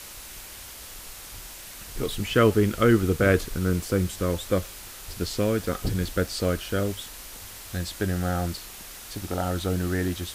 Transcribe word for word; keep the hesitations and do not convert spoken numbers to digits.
Got some shelving over the bed, and then same style stuff to the sides, acting as bedside shelves. And spinning around, typical Arizona really, just